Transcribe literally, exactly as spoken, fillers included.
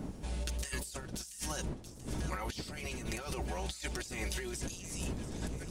But then it started to flip. When I was training in the other world, Super Saiyan three was easy.